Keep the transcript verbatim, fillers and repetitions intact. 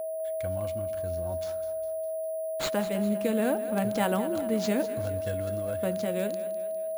Comment je me présente? Je t'appelle Nicolas, Van Calonde déjà. Van Calonde, ouais. Van Calonde.